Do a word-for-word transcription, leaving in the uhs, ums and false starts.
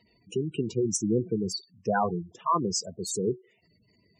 Jim contains the infamous Doubting Thomas episode.